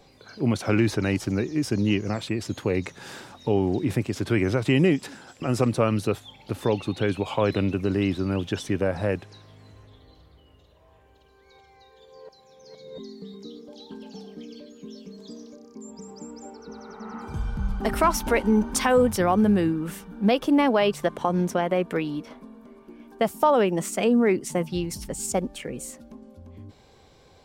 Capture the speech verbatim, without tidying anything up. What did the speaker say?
almost hallucinating that it's a newt and actually it's a twig, or you think it's a twig and it's actually a newt. And sometimes the, the frogs or toads will hide under the leaves and they'll just see their head. Across Britain, toads are on the move, making their way to the ponds where they breed. They're following the same routes they've used for centuries.